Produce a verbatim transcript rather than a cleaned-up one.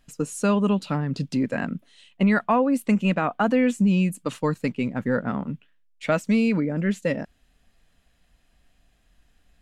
with so little time to do them, and you're always thinking about others' needs before thinking of your own. Trust me, we understand.